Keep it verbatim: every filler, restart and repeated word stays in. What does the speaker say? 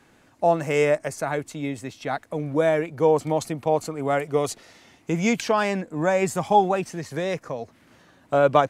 on here as to how to use this jack and where it goes, most importantly where it goes. If you try and raise the whole weight of this vehicle uh, by